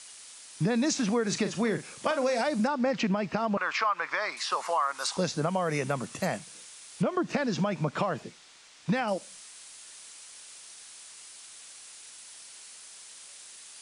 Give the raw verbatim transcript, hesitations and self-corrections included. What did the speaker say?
Then this is where this gets weird. By the way, I have not mentioned Mike Tomlin or Sean McVay so far on this list, and I'm already at number ten. Number ten is Mike McCarthy. Now,